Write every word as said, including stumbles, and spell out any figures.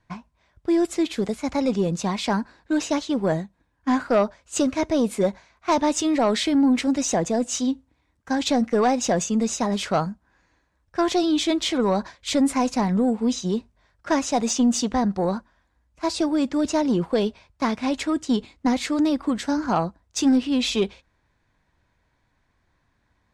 不由自主地在他的脸颊上落下一吻，而后掀开被子，害怕惊扰睡梦中的小娇妻。高湛格外小心地下了床。高湛一身赤裸，身材展露无遗，胯下的腥气斑驳，他却未多加理会，打开抽屉，拿出内裤穿好，进了浴室。